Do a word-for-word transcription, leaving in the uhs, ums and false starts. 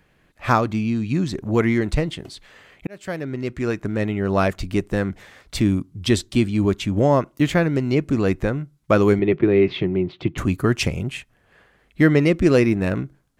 How do you use it? What are your intentions? You're not trying to manipulate the men in your life to get them to just give you what you want. You're trying to manipulate them. By the way, manipulation means to tweak or change. You're manipulating them